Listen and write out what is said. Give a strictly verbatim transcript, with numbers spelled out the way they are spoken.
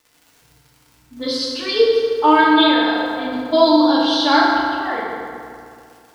The streets are narrow and full of sharp turns.